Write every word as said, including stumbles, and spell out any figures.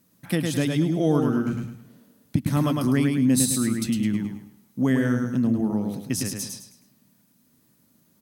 package that you ordered become a great mystery to you? Where in the world is it?